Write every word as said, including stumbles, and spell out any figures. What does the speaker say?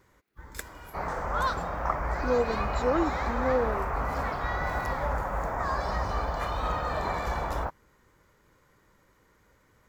Слово Джой ноль.